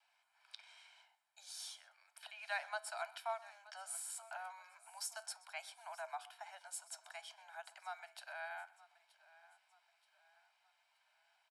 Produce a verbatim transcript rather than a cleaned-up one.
Ich pflege da immer zu antworten, das ähm, Muster zu brechen oder Machtverhältnisse zu brechen hat immer mit äh,